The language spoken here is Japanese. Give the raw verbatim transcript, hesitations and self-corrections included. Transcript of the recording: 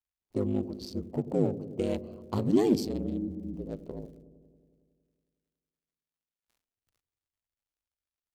って思うことすっごく多くて、危ないですよね、人間だと。